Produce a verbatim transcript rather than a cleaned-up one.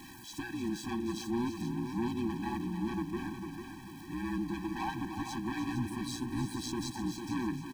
studying some this week and reading about it a little bit. And uh, the Bible puts a great emphasis, emphasis on food.